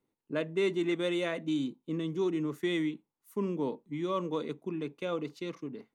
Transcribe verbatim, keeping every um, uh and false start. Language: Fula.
laddeji Liberia ɗi ina jooɗi no feewi fungo yorgo e kulle kewɗe certuɗe